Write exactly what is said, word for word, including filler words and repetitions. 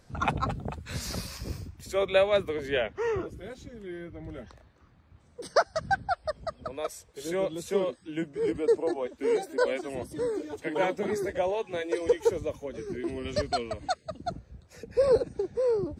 Все для вас, друзья. Настоящий или это муляж? У нас все, все люб, любят пробовать туристы, поэтому когда туристы голодные, они у них все заходят, и муляжи тоже.